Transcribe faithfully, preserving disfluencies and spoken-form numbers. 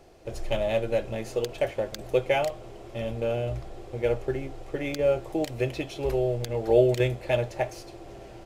That's kind of added that nice little texture. I can click out, and uh, we got a pretty, pretty uh, cool vintage little, you know, rolled ink kind of text.